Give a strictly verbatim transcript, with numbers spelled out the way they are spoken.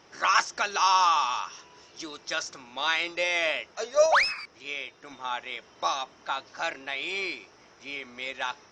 रास्कला, you just mind it. अयो, ये तुम्हारे बाप का घर नहीं, ये मेरा